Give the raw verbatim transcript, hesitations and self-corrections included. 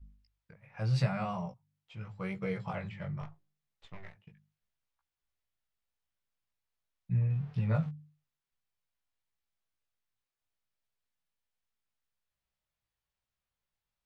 对，还是想要就是回归华人圈吧，这种感觉。嗯，你呢？